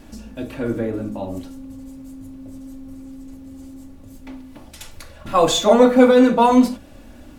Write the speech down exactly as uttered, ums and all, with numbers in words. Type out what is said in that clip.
a covalent bond. How strong a covalent bond?